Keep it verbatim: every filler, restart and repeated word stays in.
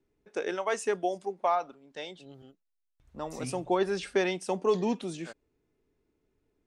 ele não vai ser bom para um quadro, entende? Uhum. Não, são coisas diferentes, são produtos diferentes.